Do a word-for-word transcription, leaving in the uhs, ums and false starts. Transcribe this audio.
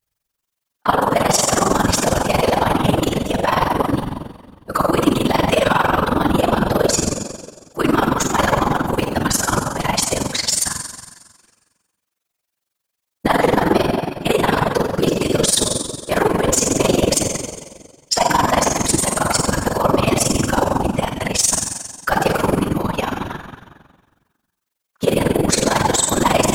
Alkuperäisessä romaanissa ovat jäljellä vain henkilöt ja päähuoni, joka kuitenkin lähtee haarautumaan hieman toisin kuin Magnus-Maija-Luoman kuvittamassa alkuperäisteoksessa. Näytelmämme Elina Pilttitossu ja Rubensin veljekset sai kantaesityksestä kaksituhattakolme Helsingin kaupunginteatterissa Katja Kruunin ohjaamana. Kirjan uusi laitos on läheisesti